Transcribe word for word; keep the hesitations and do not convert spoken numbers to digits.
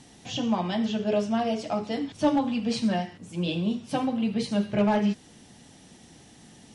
moment, żeby rozmawiać o tym, co moglibyśmy zmienić, co moglibyśmy wprowadzić